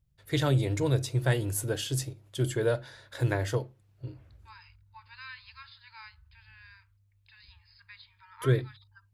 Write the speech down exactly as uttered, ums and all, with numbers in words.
非常严重的侵犯隐私的事情，就觉得很难受。嗯，对，我觉得一个是这个就是就是隐私被侵犯了，二一对个是